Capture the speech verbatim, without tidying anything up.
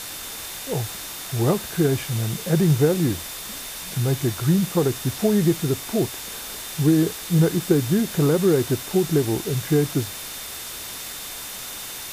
of wealth creation and adding value to make a green product before you get to the port, where, you know, if they do collaborate at port level and create this